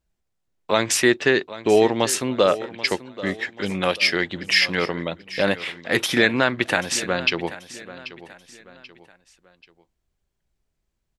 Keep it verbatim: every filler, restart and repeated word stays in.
Anksiyete doğurmasını da çok büyük önünü açıyor gibi düşünüyorum ben. Yani etkilerinden bir tanesi bence bu.